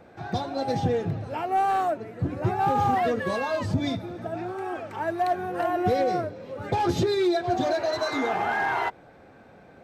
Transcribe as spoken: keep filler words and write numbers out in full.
বাংলাদেশের সুন্দর গলাও সুইট বর্ষি একটা জোরে করে দাঁড়িয়ে